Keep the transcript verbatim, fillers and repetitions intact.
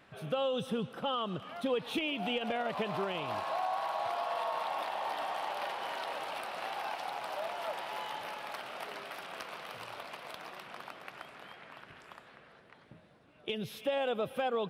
those who come to achieve the American dream. Instead of a federal